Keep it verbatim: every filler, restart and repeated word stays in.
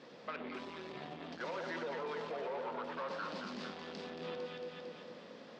The only people that really pull over were truckers.